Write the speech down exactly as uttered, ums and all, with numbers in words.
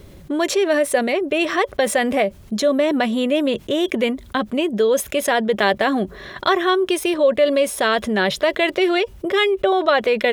मुझे वह समय बेहद पसंद है जो मैं महीने में एक दिन अपने दोस्त के साथ बिताता हूँ और हम किसी होटल में साथ नाश्ता करते हुए घंटों बातें करते हैं।